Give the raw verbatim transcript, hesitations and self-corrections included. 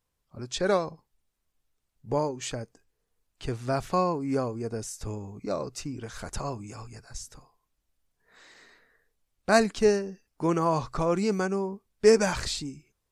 حالا چرا؟ باشد که وفایی آید از تو یا تیر خطایی آید از تو، بلکه گناهکاری منو ببخشی